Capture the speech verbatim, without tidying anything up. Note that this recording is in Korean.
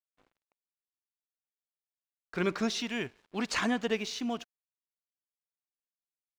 그러면 그 씨를 우리 자녀들에게 심어줘.